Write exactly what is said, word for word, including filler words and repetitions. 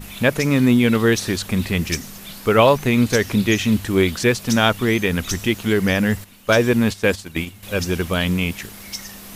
Nothing in the universe is contingent, but all things are conditioned to exist and operate in a particular manner by the necessity of the divine nature.